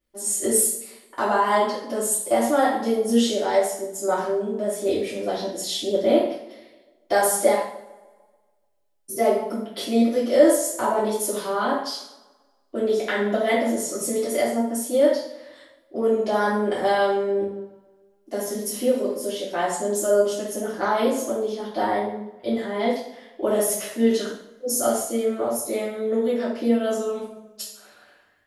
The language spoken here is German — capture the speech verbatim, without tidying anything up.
Das ist aber halt, das erstmal den Sushi-Reis gut zu machen, was ich ja eben schon gesagt habe, ist schwierig. Dass der sehr gut klebrig ist, aber nicht zu hart und nicht anbrennt. Das ist uns nämlich das erste Mal passiert. Und dann, ähm, dass du nicht zu viel roten Sushi-Reis nimmst, sondern schmeckt so nach Reis und nicht nach deinem Inhalt. Oder es quillt raus aus dem, aus dem Nori-Papier oder so.